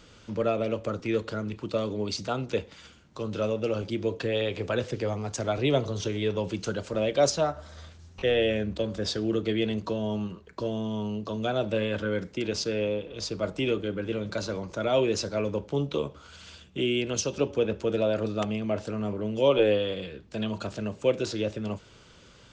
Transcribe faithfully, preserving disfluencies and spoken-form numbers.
temporada en los partidos que han disputado como visitantes contra dos de los equipos que, que parece que van a estar arriba. Han conseguido dos victorias fuera de casa, eh, entonces seguro que vienen con, con, con ganas de revertir ese, ese partido que perdieron en casa con Zarauz y de sacar los dos puntos. Y nosotros, pues después de la derrota también en Barcelona por un gol, eh, tenemos que hacernos fuertes, seguir haciéndonos